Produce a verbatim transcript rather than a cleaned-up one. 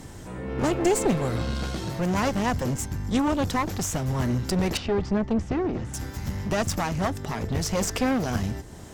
Like Disney World. When life happens, you want to talk to someone to make sure it's nothing serious. That's why Health Partners has Careline.